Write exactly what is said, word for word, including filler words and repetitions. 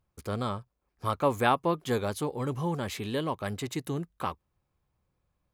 चलतना म्हाका व्यापक जगाचो अणभव नाशिल्ल्या लोकांचें चिंतून काकूट येता.